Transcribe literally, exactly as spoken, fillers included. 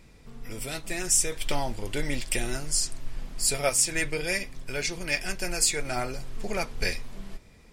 Le vingt et un septembre deux mille quinze sera célébrée la Journée internationale pour la paix.